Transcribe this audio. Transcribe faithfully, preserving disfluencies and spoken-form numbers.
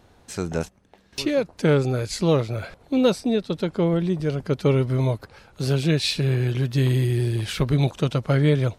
создаст? Черт знает, сложно. У нас нету такого лидера, который бы мог зажечь людей, чтобы ему кто-то поверил.